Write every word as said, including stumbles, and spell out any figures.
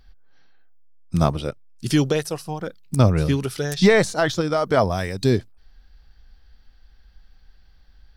And that was it. You feel better for it? Not really. You feel refreshed? Yes, actually, that'd be a lie. I do.